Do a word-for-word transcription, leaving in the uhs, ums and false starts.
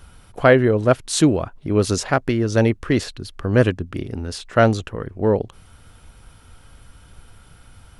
Kwairyō left Suwa, he was as happy as any priest is permitted to be in this transitory world.